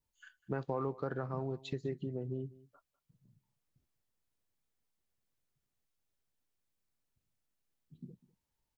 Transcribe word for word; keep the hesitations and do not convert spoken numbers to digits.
मैं फॉलो कर रहा हूँ अच्छे से कि नहीं।